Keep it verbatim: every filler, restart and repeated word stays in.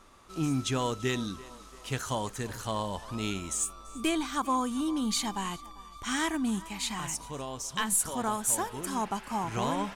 اینجا دل که خاطر خواه نیست، دل هوایی می شود پر می کشد از خراسان, از خراسان تا به کابل، راه